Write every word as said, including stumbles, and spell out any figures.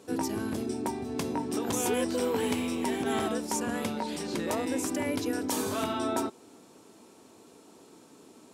time. I slip away and out of sight. You're on the stage, you're too far.